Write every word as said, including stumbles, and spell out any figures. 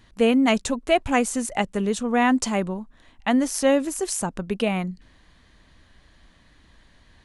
Then they took their places at the little round table, and the service of supper began.